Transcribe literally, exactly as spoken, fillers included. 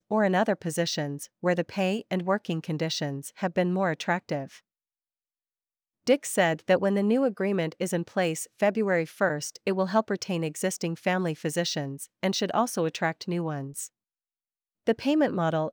or in other positions where the pay and working conditions have been more attractive. Dick said that when the new agreement is in place February first, it will help retain existing family physicians and should also attract new ones. The payment model